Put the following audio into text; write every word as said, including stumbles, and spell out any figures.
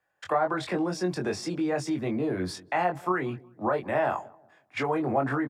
Subscribers can listen to the C B S Evening News ad-free right now. Join Wondery